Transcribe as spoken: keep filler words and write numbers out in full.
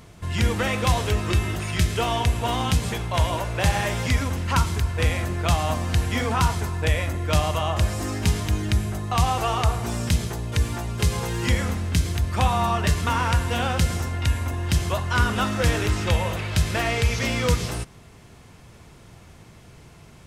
You break all the rules you don't want to obey. You have to think of, you have to think of us, of us. You call it madness, but I'm not really sure. Maybe you're just